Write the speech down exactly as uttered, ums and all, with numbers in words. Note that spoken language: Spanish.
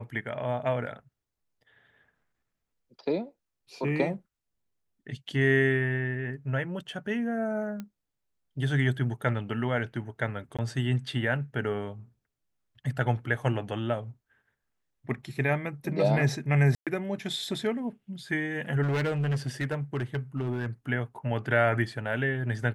complicado. Ahora, ¿Sí? ¿Por sí, qué? es que no hay mucha pega. Yo sé que yo estoy buscando en dos lugares, estoy buscando en Conce y en Chillán, pero está complejo en los dos lados. Porque generalmente no, se Ya, nece- no necesitan muchos sociólogos. Sí, en los lugares donde necesitan, por ejemplo, de empleos como tradicionales, necesitan